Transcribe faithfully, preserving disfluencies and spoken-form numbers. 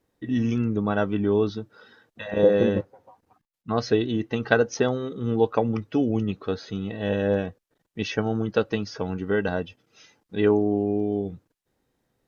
lindo, maravilhoso. É É, incrível. nossa, e, e tem cara de ser um, um local muito único, assim. É, me chama muita atenção, de verdade. Eu